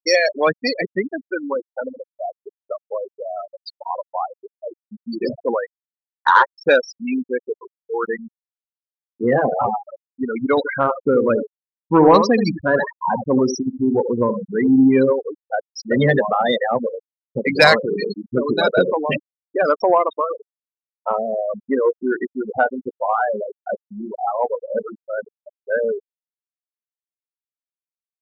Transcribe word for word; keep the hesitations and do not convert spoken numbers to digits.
Yeah, well, I think I think that's been like kind of an effect with stuff like uh, like Spotify, because you need to like access music and recording. Yeah, uh, you know, you don't have to like. For one thing, you kind of had to listen to what was on the radio. Then you had to buy an album. Exactly. So that, that's a lot. Yeah, that's a lot of money. Um, you know, if you're if you're having to buy like a new album every time it comes out,